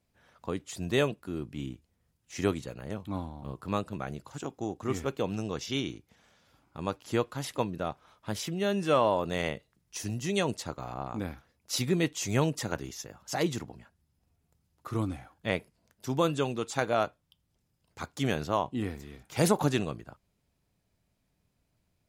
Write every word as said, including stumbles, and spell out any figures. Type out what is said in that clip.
거의 준대형급이 주력이잖아요. 어. 어, 그만큼 많이 커졌고 그럴 예. 수밖에 없는 것이 아마 기억하실 겁니다. 한 십 년 전에 준중형차가 네. 지금의 중형차가 돼 있어요. 사이즈로 보면. 그러네요. 네, 두 번 정도 차가 바뀌면서 예, 예. 계속 커지는 겁니다.